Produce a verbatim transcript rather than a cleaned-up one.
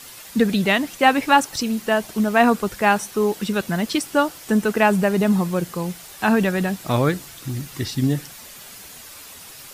Dobrý den, chtěla bych vás přivítat u nového podcastu Život na nečisto, tentokrát s Davidem Hovorkou. Ahoj Davide. Ahoj, těší mě.